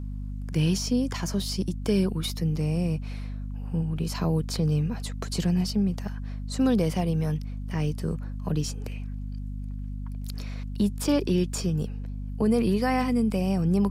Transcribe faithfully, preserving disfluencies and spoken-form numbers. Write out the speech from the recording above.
네 시, 다섯 시 이때 오시던데 우리 사오오칠님 아주 부지런하십니다. 스물네 살이면 나이도 어리신데. 이칠일칠님 오늘 일 가야 하는데 언니